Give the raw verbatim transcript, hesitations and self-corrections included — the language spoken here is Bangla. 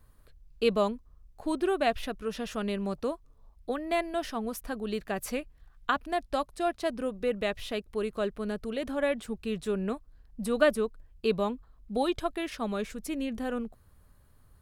এবং ক্ষুদ্র ব্যবসা প্রশাসনের মতো অন্যান্য সংস্থাগুলির কাছে আপনার ত্বকচর্চা দ্রব্যের ব্যবসায়িক পরিকল্পনা তুলে ধরার ঝুঁকির জন্য যোগাযোগ এবং বৈঠকের সময়সূচী নির্ধারণ করুন।